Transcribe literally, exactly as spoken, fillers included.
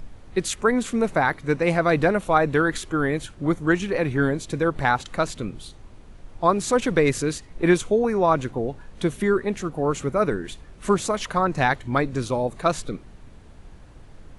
It springs from the fact that they have identified their experience with rigid adherence to their past customs. On such a basis, it is wholly logical to fear intercourse with others, for such contact might dissolve custom.